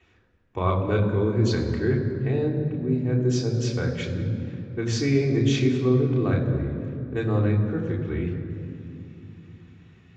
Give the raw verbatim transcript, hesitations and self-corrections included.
Bob let go his anchor, and we had the satisfaction of seeing that she floated lightly and on a perfectly